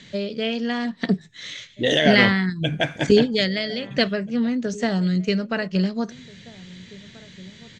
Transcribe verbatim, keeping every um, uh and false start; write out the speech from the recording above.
Ella es la, Ya ella ganó. la, sí, ya es la electa prácticamente, o sea, no entiendo para qué las votan.